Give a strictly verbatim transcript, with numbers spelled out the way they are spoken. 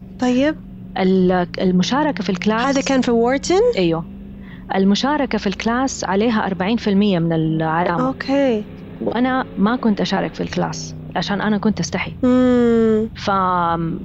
طيب المشاركة في الكلاس هذا كان في وورتون؟ أيوه المشاركة في الكلاس عليها أربعين بالمئة من العلامة. أوكي. وأنا ما كنت أشارك في الكلاس عشان أنا كنت أستحي. مم. ف